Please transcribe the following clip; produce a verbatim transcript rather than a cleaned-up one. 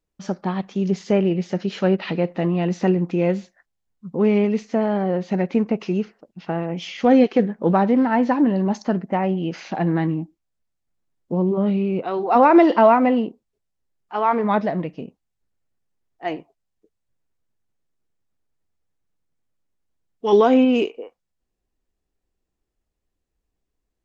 الدراسة بتاعتي لسه لي لسه في شوية حاجات تانية، لسه الامتياز ولسه سنتين تكليف، فشوية كده وبعدين عايزة أعمل الماستر بتاعي في ألمانيا. والله أو أو أعمل أو أعمل أو أعمل معادلة أمريكية. أي. والله